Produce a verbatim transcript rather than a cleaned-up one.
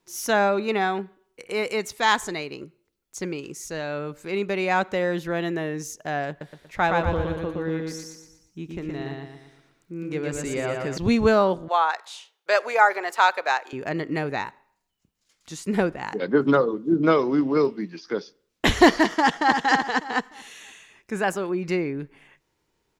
So, you know, it, it's fascinating to me. So if anybody out there is running those uh, tribal political groups, you can uh, give us a yell, because we will watch. But we are going to talk about you. I know that. Just know that. Yeah, just know, just know we will be discussing. Because that's what we do.